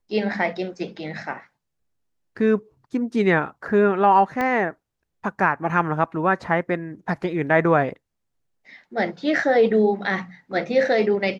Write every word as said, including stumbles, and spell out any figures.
กินค่ะกิมจิกินค่ะคือกิมจิเนี่ยคือเราเอาแค่ผักกาดมาทำเหรอครับหรือว่าใช้เป็นผักอย่างอื่นได้ด้วยเหมือนที่เคยดูอ่ะเหมือนที่เคยดูใน